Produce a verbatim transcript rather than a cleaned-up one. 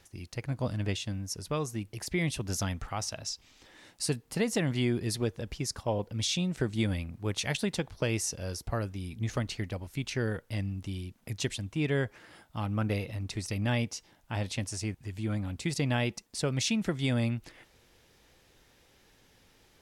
the technical innovations, as well as the experiential design process. So today's interview is with a piece called A Machine for Viewing, which actually took place as part of the New Frontier double feature in the Egyptian Theater on Monday and Tuesday night. I had a chance to see the viewing on Tuesday night. So A Machine for Viewing